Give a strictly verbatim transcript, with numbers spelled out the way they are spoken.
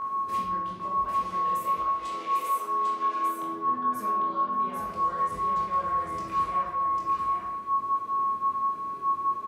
fewer people fighting for those same opportunities. So I love the outdoors. I get to go to kayak.